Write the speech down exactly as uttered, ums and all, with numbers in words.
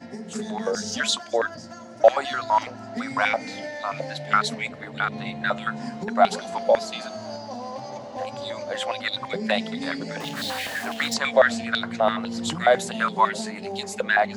for your support all year long. We wrapped, uh, this past week, we wrapped another Nebraska football season. Thank you. I just want to give a quick thank you to everybody that reads Hill Varsity dot com and subscribes to Hill Varsity and gets the magazine.